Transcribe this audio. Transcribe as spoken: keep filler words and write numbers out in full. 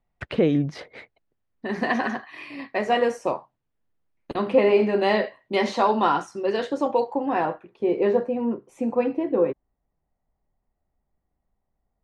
Cade. Mas olha só, não querendo, né, me achar o máximo, mas eu acho que eu sou um pouco como ela, porque eu já tenho cinquenta e dois.